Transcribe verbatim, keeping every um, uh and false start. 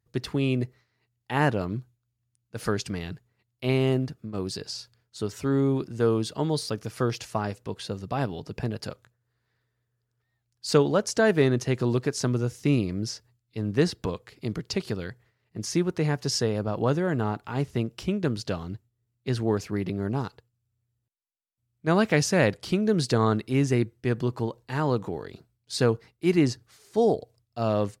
between Adam, the first man, and Moses. So through those, almost like the first five books of the Bible, the Pentateuch. So let's dive in and take a look at some of the themes in this book in particular and see what they have to say about whether or not I think Kingdom's Dawn is worth reading or not. Now, like I said, Kingdom's Dawn is a biblical allegory, so it is full of